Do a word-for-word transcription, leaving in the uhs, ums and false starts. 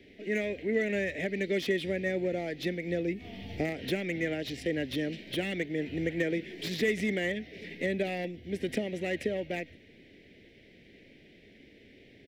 You know, we were in a heavy negotiation right now with uh, Jim McNeely, uh, John McNeely, I should say, not Jim, John McNeely, which is Jay-Z man, and um, Mister Thomas Lytle back